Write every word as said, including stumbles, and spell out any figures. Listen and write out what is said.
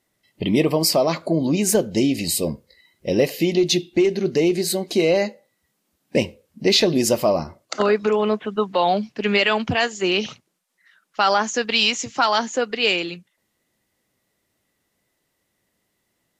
Primeiro vamos falar com Luisa Davidson. Ela é filha de Pedro Davidson, que é... Bem, deixa a Luisa falar. Oi, Bruno, tudo bom? Primeiro é um prazer falar sobre isso e falar sobre ele.